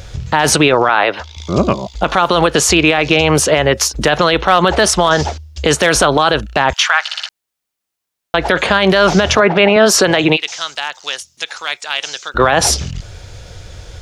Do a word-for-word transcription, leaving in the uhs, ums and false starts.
as we arrive. Oh. A problem with the C D I games, and it's definitely a problem with this one, is there's a lot of backtracking. Like they're kind of Metroidvanias, and that you need to come back with the correct item to progress.